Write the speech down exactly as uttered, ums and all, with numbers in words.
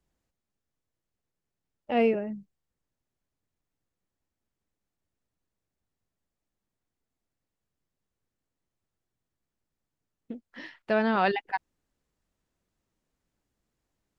ايوه. طب انا هقول لك.